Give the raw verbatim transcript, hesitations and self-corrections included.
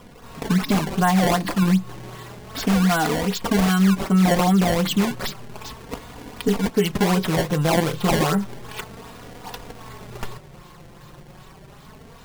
I had some, some uh, vegetable, some metal embellishments. This is pretty cool. It's like a velvet floor.